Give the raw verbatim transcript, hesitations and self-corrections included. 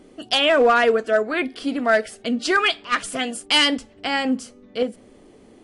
A O I with our weird cutie marks and German accents and, and, it's